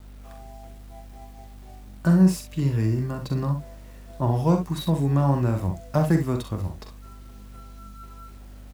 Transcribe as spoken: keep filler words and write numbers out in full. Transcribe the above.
Inspirez maintenant en repoussant vos mains en avant avec votre ventre.